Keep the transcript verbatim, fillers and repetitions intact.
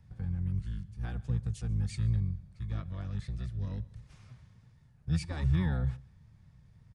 And I mean, he had a plate that said missing, and he got violations as well. This guy here